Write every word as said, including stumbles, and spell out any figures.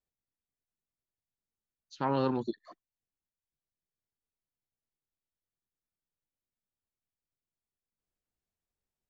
اسمع من غير موسيقى.